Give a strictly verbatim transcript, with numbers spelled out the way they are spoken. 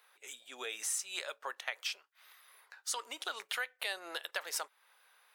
U A C protection. So neat little trick, and definitely something